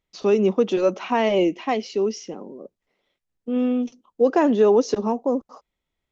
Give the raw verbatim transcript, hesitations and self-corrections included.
所以你会觉得太太休闲了。嗯，我感觉我喜欢混合，